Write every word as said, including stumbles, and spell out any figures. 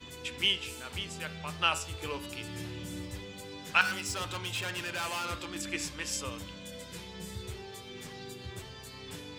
Špič na víc jak patnáct kilovky. A navíc na to míči ani nedává anatomický smysl.